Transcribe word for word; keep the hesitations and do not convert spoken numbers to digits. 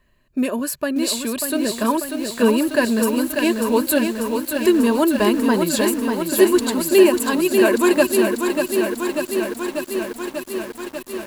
مےٚ اوس پنٛنس شُرۍ سنٛد اکاونٹ قٲیم کرنس منٛز کینٛہہ کھوژُن تہٕ مےٚ ووٚن بینک منیجرس ز بہٕ چھس نہٕ یژھان یہ گڑبڑ گژھن۔